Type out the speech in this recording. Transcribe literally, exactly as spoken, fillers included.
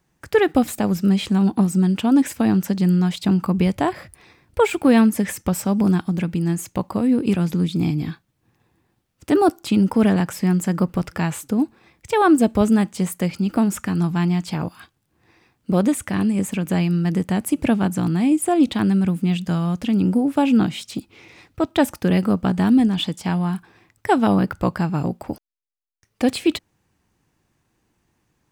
który powstał z myślą o zmęczonych swoją codziennością kobietach, poszukujących sposobu na odrobinę spokoju i rozluźnienia. W tym odcinku relaksującego podcastu chciałam zapoznać Cię z techniką skanowania ciała. Body scan jest rodzajem medytacji prowadzonej, zaliczanym również do treningu uważności, podczas którego badamy nasze ciała kawałek po kawałku. To ćwiczenie